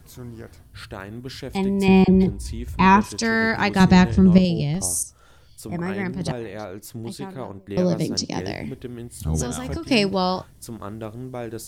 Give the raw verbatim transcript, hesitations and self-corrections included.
And then after I got back from Vegas, and my grandpa died, I found out we were living together. Oh, wow. So I was like, okay, well,